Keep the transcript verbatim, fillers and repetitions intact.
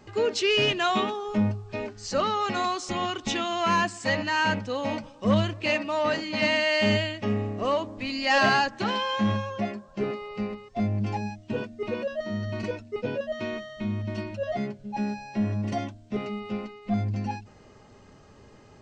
Cucino, sono sorcio assennato, or che moglie ho pigliato.